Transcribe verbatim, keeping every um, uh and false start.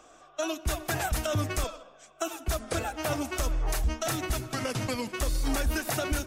Dale un top, dale un top, dale un top, dale un top, dale un top, dale un top, mais essa minha